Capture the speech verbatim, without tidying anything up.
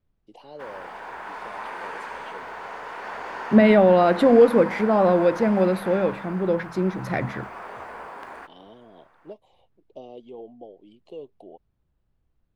其他的你观察到的材质吗？没有了。就我所知道的，我见过的所有全部都是金属材质。啊，那呃有某一个国